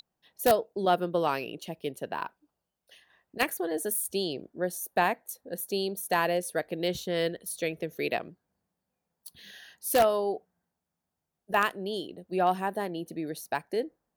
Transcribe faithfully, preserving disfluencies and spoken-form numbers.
So love and belonging, check into that. Next one is esteem, respect, esteem, status, recognition, strength, and freedom. So that need, we all have that need to be respected,